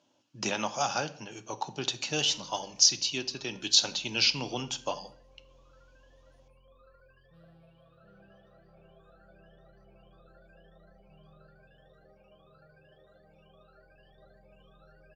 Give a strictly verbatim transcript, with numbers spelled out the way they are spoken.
Der noch erhaltene überkuppelte Kirchenraum zitierte den byzantinischen Rundbau.